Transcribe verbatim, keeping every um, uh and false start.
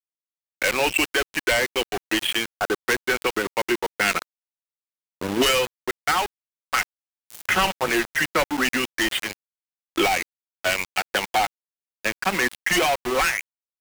and also Deputy Director of Operations at the President of the Republic of Ghana. Well, without that, come on a reputable radio station like um, Atemba and come and spew out lies